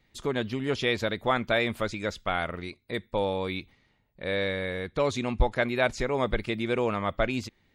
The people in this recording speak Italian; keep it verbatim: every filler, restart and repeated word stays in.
A Giulio Cesare quanta enfasi Gasparri. E poi eh, Tosi non può candidarsi a Roma perché è di Verona, ma Parisi